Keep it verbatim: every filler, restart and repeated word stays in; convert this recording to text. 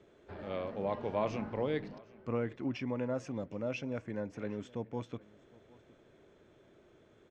ovako važan projekt. Projekt Učimo nenasilna ponašanja financiran je u sto posto